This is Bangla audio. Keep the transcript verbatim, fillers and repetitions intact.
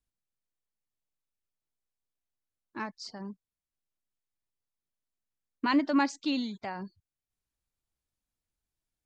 আচ্ছা, মানে তোমার স্কিলটা।